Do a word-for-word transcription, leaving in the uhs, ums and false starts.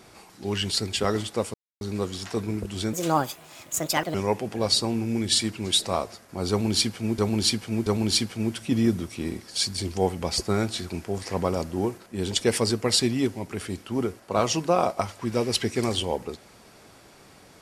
Hoje em Santiago a gente está fazendo a visita número duzentos e nove. Santiago também. A menor população no município, no estado. Mas é um município muito, é um município muito, é um município muito querido, que se desenvolve bastante, com um povo trabalhador. E a gente quer fazer parceria com a prefeitura para ajudar a cuidar das pequenas obras.